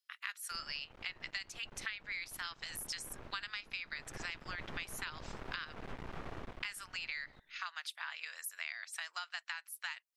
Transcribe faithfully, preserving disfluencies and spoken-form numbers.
Absolutely. And that take time for yourself is just one of my favorites because I've learned myself um, as a leader how much value is there. So I love that that's that